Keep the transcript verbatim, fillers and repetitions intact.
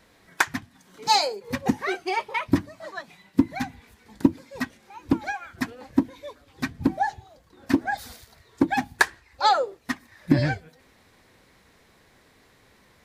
Hey. Oh.